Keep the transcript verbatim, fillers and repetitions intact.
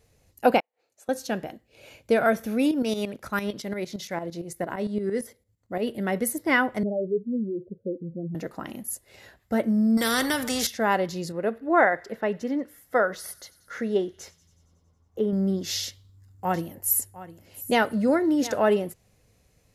Okay, so let's jump in. There are three main client generation strategies that I use, right, in my business now and that I originally used to create these one hundred clients. But none of these strategies would have worked if I didn't first create a niche audience. audience. Now, your niche now, audience